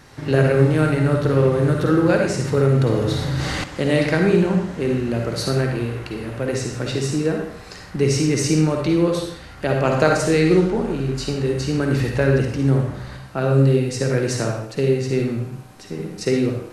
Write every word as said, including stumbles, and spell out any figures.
la reunión en otro, en otro lugar y se fueron todos. En el camino, el, la persona que, que aparece fallecida decide sin motivos apartarse del grupo y sin, de, sin manifestar el destino a donde se realizaba, se, se, se, se iba.